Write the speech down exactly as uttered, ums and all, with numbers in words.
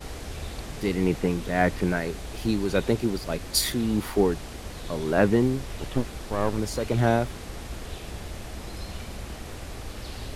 did anything bad tonight. He was, I think he was like two for eleven in the second half.